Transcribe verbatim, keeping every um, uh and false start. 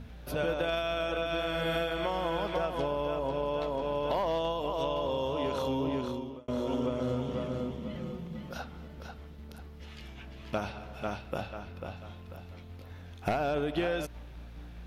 در ما دوای خوب هرگز